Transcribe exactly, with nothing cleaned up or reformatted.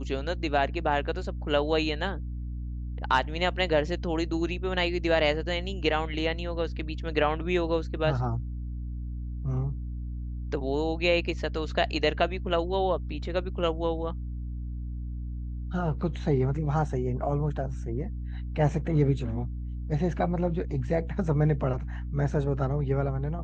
पूछ रहे हो ना, दीवार के बाहर का तो सब खुला हुआ ही है ना। आदमी ने अपने घर से थोड़ी दूरी पे बनाई हुई दीवार, ऐसा तो नहीं ग्राउंड लिया नहीं होगा, उसके बीच में ग्राउंड भी होगा उसके हाँ पास। हाँ। हम्म। तो वो हो गया एक हिस्सा, तो उसका इधर का भी खुला हुआ हुआ, पीछे का भी खुला हुआ हुआ। हाँ कुछ सही है, मतलब हाँ सही है, ऑलमोस्ट आंसर सही है, कह सकते हैं ये भी चलेगा। वैसे इसका मतलब जो एग्जैक्ट आंसर मैंने पढ़ा था, मैं सच बता रहा हूँ, ये वाला मैंने ना